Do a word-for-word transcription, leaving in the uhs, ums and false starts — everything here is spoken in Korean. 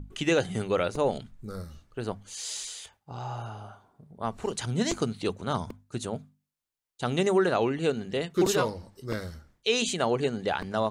기대가 되는 거라서. 네. 그래서 아, 아 포르 작년에 건너뛰었구나. 그죠? 작년에 원래 나올 해였는데 포르자 네. 에잇이 나올 해였는데 안 나왔